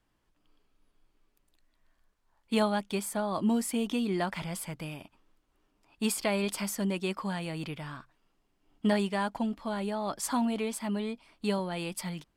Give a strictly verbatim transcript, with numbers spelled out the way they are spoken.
여호와께서 모세에게 일러 가라사대 이스라엘 자손에게 고하여 이르라. 너희가 공포하여 성회를 삼을 여호와의 절기